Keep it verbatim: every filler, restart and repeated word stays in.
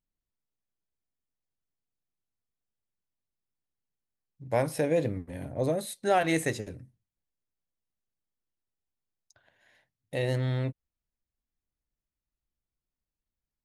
Ben severim ya. O zaman Sütlü Nari'yi seçelim. Em,